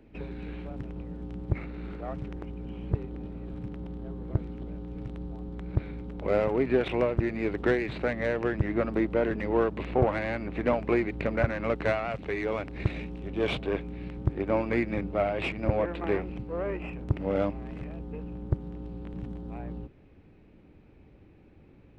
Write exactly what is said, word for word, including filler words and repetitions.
Well, we just love you, and you're the greatest thing ever, and you're going to be better than you were beforehand. If you don't believe it, come down here and look how I feel, and you just, uh, you don't need any advice. You know what to do. Inspiration. Well.